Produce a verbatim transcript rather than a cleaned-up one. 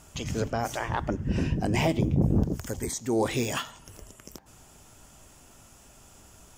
is about to happen and heading for this door here.